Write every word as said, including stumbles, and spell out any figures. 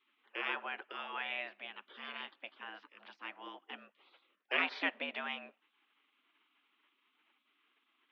I would always be in a panic because I'm just like, well, I'm, I should be doing